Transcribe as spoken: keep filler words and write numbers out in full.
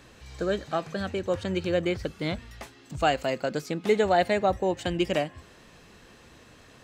तो गाइस आपको यहाँ पे एक ऑप्शन दिखेगा, देख सकते हैं वाईफाई का। तो सिंपली जो वाईफाई को आपको ऑप्शन दिख रहा है